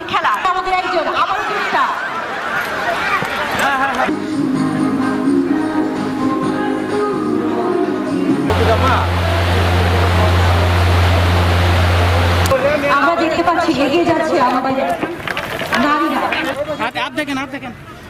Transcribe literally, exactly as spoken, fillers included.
খেলা আমাদের একজন আবার চেষ্টা হ্যাঁ হ্যাঁ হ্যাঁ আমরা দেখতে পাচ্ছি এগিয়ে যাচ্ছে আমাদের নারীরা। হাত দেখেন হাত দেখেন